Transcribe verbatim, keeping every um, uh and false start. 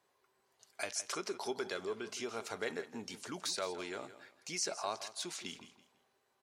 Als dritte Gruppe der Wirbeltiere verwendeten die Flugsaurier diese Art zu fliegen.